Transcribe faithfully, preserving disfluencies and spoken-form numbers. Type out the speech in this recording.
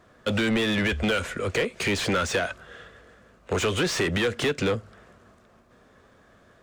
deux mille huit neuf, là, OK? Crise financière. Aujourd'hui, c'est BioKit, là.